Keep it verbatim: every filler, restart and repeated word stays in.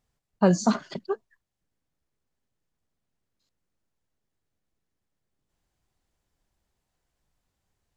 很爽。